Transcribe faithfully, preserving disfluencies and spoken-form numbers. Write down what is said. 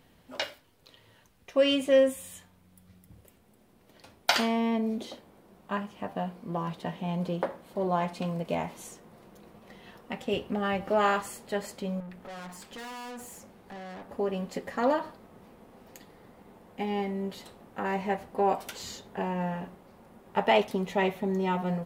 tweezers, and I have a lighter handy for lighting the gas. I keep my glass just in glass jars uh, according to colour, and I have got uh, a baking tray from the oven